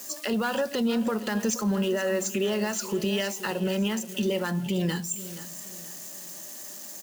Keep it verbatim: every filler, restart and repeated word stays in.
El barrio tenía importantes comunidades griegas, judías, armenias y levantinas.